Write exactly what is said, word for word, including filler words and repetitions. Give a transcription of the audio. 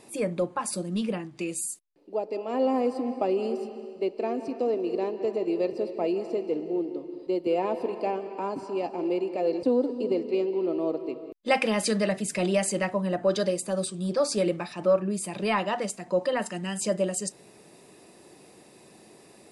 siendo paso de migrantes. Guatemala es un país de tránsito de migrantes de diversos países del mundo, desde África, Asia, América del Sur y del Triángulo Norte. La creación de la Fiscalía se da con el apoyo de Estados Unidos y el embajador Luis Arriaga destacó que las ganancias de las